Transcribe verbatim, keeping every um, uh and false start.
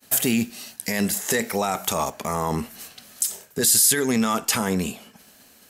hefty and thick laptop. Um, this is certainly not tiny.